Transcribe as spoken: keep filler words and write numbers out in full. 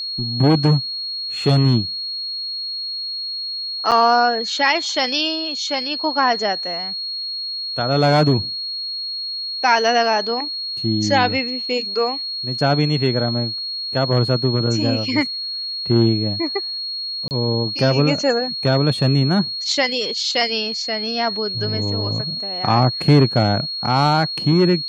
बुध, शनि। आ, शायद शनि शनि को कहा जाता है। ताला लगा दूं? ताला लगा दो। ठीक है। चाबी भी फेंक दो। नहीं, चाबी नहीं फेंक रहा मैं। क्या भरोसा तू बदल जाए ठीक है। वापस। ठीक है। ओ, क्या ठीक बोला? है चलो। क्या बोला, शनि ना? शनि शनि शनि या बुध में से हो ओ, सकता है यार। आखिरकार, आखिर